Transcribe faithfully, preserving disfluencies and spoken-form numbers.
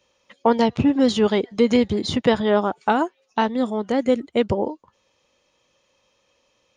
On a pu mesurer des débits supérieurs à à Miranda del Ebro.